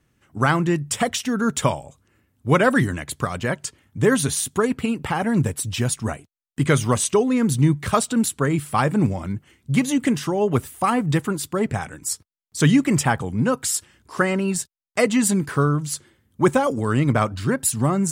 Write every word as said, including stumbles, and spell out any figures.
Rounded, textured, or tall, whatever your next project, there's a spray paint pattern that's just right. Because Rust-Oleum's new Custom Spray five in one gives you control with five different spray patterns. So you can tackle nooks, crannies, edges, and curves without worrying about drips, runs,